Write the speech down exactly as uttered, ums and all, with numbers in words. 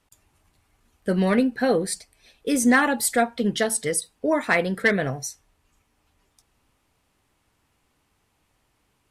The Morning Post is not obstructing justice or hiding criminals.